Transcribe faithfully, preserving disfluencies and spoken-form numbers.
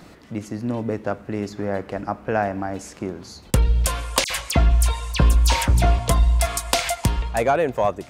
this is no better place where I can apply my skills. I got involved